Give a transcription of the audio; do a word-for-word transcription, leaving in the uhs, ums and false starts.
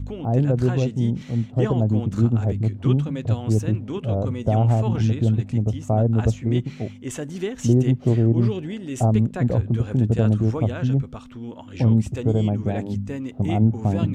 conte et la tragédie, les rencontres avec d'autres metteurs en scène, d'autres comédiens ont forgé son éclectisme assumé et sa diversité. Aujourd'hui, les spectacles de Rêve de théâtre voyagent un peu partout en région Occitanie, Nouvelle-Aquitaine et Auvergne.